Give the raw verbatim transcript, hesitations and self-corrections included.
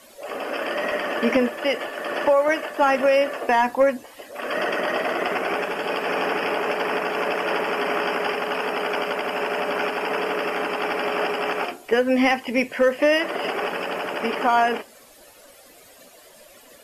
You can sit forward, sideways, backwards. Doesn't have to be perfect because